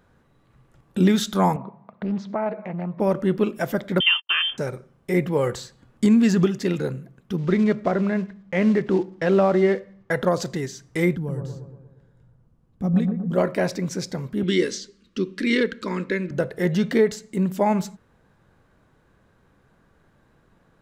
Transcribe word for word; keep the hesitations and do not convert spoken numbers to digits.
Live strong. To inspire and empower people affected by cancer. Eight words. Invisible children. To bring a permanent end to L R A atrocities. Eight words. Public Broadcasting System, P B S. To create content that educates, informs,